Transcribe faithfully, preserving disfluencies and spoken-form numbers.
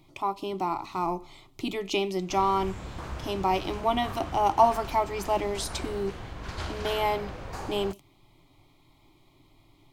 talking about how Peter, James, and John came by. In one of uh, Oliver Cowdery's letters to a man named